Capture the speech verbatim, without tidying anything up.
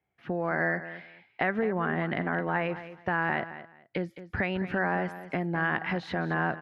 for everyone in our life that is praying for us and that has shown up